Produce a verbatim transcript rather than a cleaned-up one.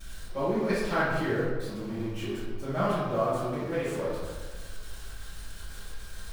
While we waste time here, said the leading chief, the mountain dogs will be ready for us.